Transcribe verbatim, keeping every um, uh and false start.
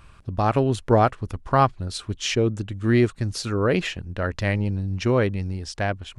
The bottle was brought with a promptness which showed the degree of consideration D'Artagnan enjoyed in the establishment.